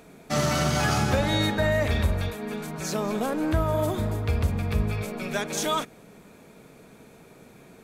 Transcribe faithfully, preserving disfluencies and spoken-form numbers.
Baby, it's all I know that you're